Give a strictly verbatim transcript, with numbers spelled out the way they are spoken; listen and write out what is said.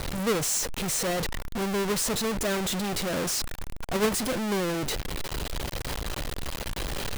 "This," he said, when they were settled down to details. "I want to get married."